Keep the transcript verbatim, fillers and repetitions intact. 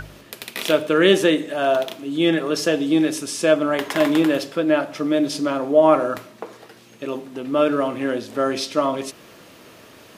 So if there is a, uh, a unit, let's say the unit's a seven or eight ton unit that's putting out a tremendous amount of water, it'll, the motor on here is very strong. It's